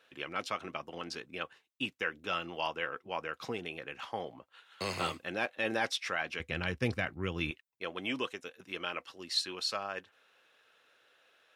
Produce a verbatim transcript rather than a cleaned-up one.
I'm not talking about the ones that, you know, eat their gun while they're while they're cleaning it at home. Uh-huh. Um, and that and that's tragic. And I think that really, you know, when you look at the, the amount of police suicide,